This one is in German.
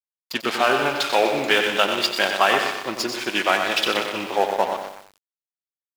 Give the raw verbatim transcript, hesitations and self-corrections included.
Die befallenen Trauben werden dann nicht mehr reif und sind für die Weinherstellung unbrauchbar.